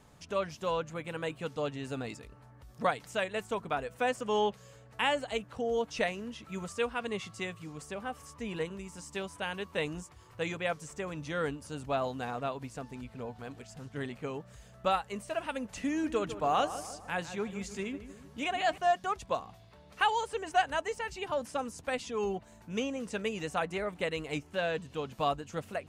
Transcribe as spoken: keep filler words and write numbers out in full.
Dodge, dodge. We're going to make your dodges amazing. Right, so let's talk about it. First of all, as a core change, you will still have initiative, you will still have stealing. These are still standard things, though you'll be able to steal endurance as well now. That will be something you can augment, which sounds really cool. But instead of having two dodge bars, as you're used to, you're going to get a third dodge bar. How awesome is that? Now, this actually holds some special meaning to me, this idea of getting a third dodge bar that's reflected